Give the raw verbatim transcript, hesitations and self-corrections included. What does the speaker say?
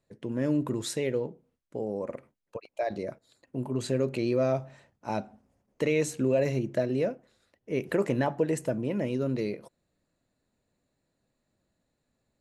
Tomé un crucero por, por Italia, un crucero que iba a tres lugares de Italia. Eh, creo que Nápoles también, ahí donde